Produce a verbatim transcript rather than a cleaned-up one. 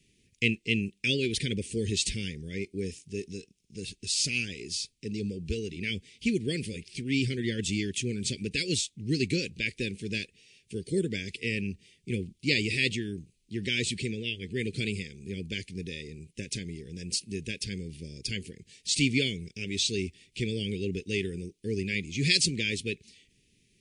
and and Elway was kind of before his time, right? With the the the, the size and the mobility. Now he would run for like three hundred yards a year, two hundred something, but that was really good back then for that for a quarterback. And you know, yeah, you had your your guys who came along like Randall Cunningham, you know, back in the day and that time of year, and then that time of uh, time frame. Steve Young obviously came along a little bit later in the early nineties. You had some guys, but